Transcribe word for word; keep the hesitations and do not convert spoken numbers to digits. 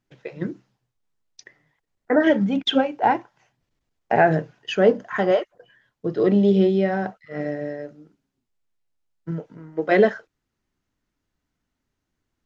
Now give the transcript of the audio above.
فاهم؟ انا هديك شويه اكت، آه شويه حاجات، وتقول لي هي آه م- مبالغ.